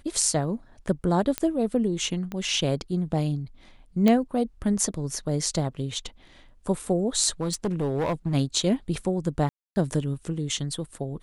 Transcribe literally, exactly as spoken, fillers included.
If so, the blood of the revolution was shed in vain. No great principles were established, for force was the law of nature before the battles of the revolutions were fought.